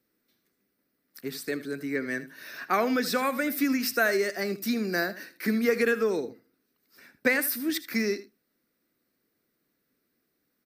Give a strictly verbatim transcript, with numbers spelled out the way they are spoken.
Estes tempos de antigamente. Há uma jovem filisteia em Timna que me agradou. Peço-vos que